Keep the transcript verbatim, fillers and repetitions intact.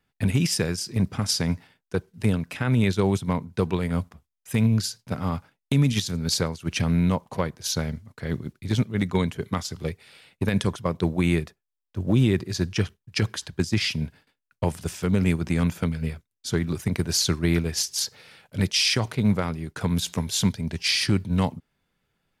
And he says in passing that the uncanny is always about doubling up things that are images of themselves which are not quite the same. Okay, he doesn't really go into it massively. He then talks about the weird. The weird is a ju- juxtaposition of the familiar with the unfamiliar. So you think of the surrealists, and its shocking value comes from something that should not